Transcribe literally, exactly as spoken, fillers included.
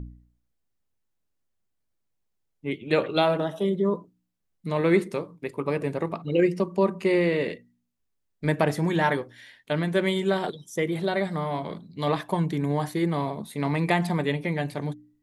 Y yo- la verdad es que yo no lo he visto, disculpa que te interrumpa, no lo he visto porque me pareció muy largo. Realmente a mí la- las series largas no, no las continúo así, no, si no me engancha, me tienen que enganchar mucho.